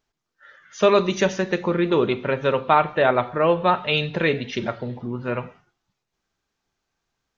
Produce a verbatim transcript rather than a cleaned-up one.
Solo diciassette corridori presero parte alla prova e in tredici la conclusero.